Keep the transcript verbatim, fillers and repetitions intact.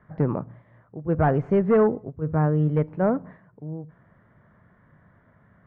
Exactement. Vous préparez C V, vous préparez lettre là, vous